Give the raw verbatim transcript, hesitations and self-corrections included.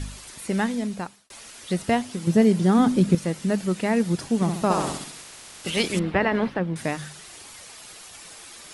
c'est Mariamta. J'espère que vous allez bien et que cette note vocale vous trouve en forme. J'ai une belle annonce à vous faire.